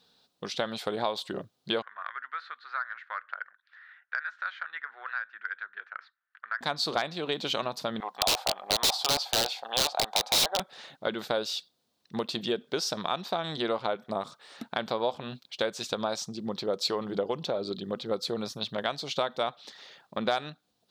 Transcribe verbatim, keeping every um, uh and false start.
oder stelle mich vor die Haustür. Wie auch immer. Aber du bist sozusagen in Sportkleidung. Dann ist das schon die Gewohnheit, die du etabliert hast. Und dann kannst du rein theoretisch auch noch zwei Minuten Lauffahren. Und dann machst du das vielleicht von mir aus ein paar Tage, weil du vielleicht motiviert bist am Anfang, jedoch halt nach ein paar Wochen stellt sich dann meistens die Motivation wieder runter, also die Motivation ist nicht mehr ganz so stark da und dann